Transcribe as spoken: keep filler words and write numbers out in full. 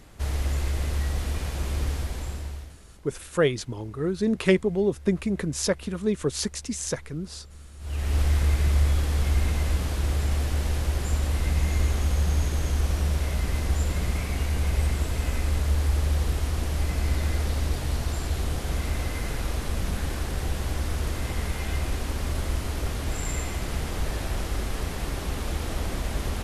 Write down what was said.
With phrasemongers incapable of thinking consecutively for sixty seconds.